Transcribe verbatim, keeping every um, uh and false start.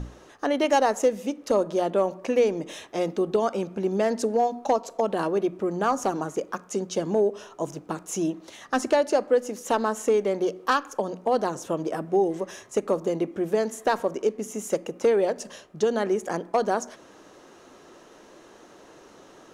And they got say Victor Giadon claim and to don't implement one court order where they pronounce him as the acting chairman of the party. And security operative Sama said then they act on orders from the above, sake of then they prevent staff of the A P C secretariat, journalists and others